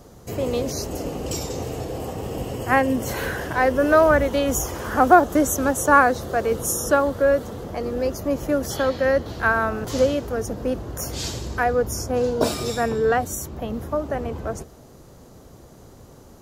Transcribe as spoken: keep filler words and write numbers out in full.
Finished. And I don't know what it is about this massage, but it's so good and it makes me feel so good. Um, today it was a bit, I would say, even less painful than it was